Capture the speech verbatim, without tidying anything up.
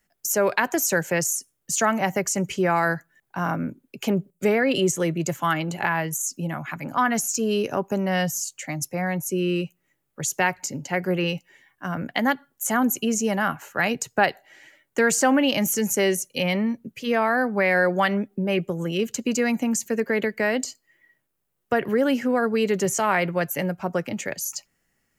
So at the surface, strong ethics in P R um, can very easily be defined as, you know, having honesty, openness, transparency, respect, integrity. Um, and that sounds easy enough, right? But there are so many instances in P R where one may believe to be doing things for the greater good, but really, who are we to decide what's in the public interest?